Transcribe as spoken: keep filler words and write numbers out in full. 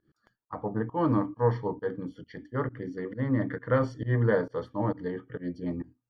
Опубликованное в прошлую пятницу четверкой заявление как раз и является основой для их проведения.